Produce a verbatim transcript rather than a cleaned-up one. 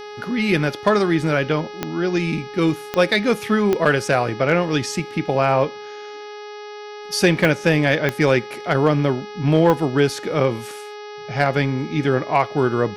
agree, and that's part of the reason that I don't really go th- like I go through Artist Alley, but I don't really seek people out. Same kind of thing. I, I feel like I run the more of a risk of having either an awkward or a